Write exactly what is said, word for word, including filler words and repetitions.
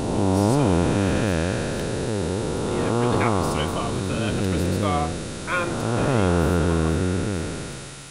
Yeah, really happy so far with uh, a Prism Star and a